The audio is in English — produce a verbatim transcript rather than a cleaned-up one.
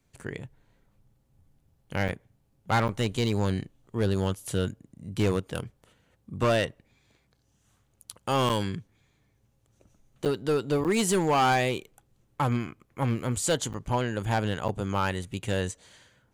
Korea. Alright. I don't think anyone really wants to deal with them. But um the the the reason why I'm I'm I'm such a proponent of having an open mind is because